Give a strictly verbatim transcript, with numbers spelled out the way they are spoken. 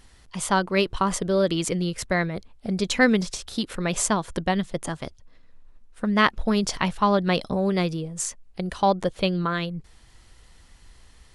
I saw great possibilities in the experiment and determined to keep for myself the benefits of it. From that point, I followed my own ideas and called the thing mine.